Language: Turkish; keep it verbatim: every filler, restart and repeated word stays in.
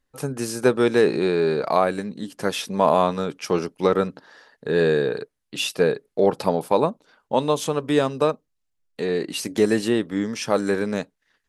Zaten dizide böyle e, ailenin ilk taşınma anı, çocukların e, işte ortamı falan. Ondan sonra bir yandan e, işte geleceği büyümüş hallerini